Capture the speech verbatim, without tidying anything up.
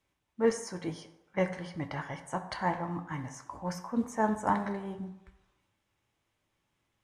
Willst du dich wirklich mit der Rechtsabteilung eines Großkonzerns anlegen?